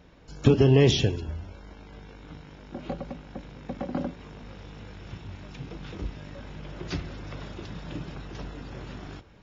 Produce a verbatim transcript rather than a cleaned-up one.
to the nation.